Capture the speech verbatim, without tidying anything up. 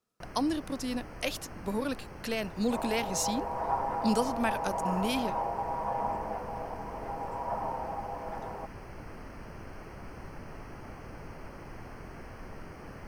Andere proteïnen echt behoorlijk klein, moleculair gezien, omdat het maar uit negen